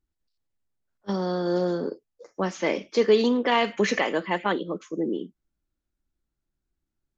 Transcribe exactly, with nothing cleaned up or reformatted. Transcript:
呃，哇塞，这个应该不是改革开放以后出的名。